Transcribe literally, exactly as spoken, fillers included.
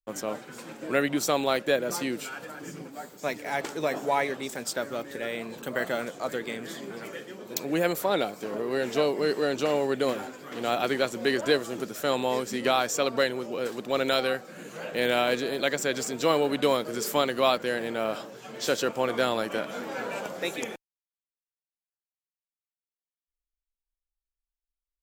So whenever you do something like that, that's huge. Like, like why your defense stepped up today and compared to other games? We're having fun out there. We're enjoying. We're enjoying what we're doing. You know, I think that's the biggest difference when we put the film on. We see guys celebrating with with one another, and uh, like I said, just enjoying what we're doing because it's fun to go out there and uh, shut your opponent down like that. Thank you.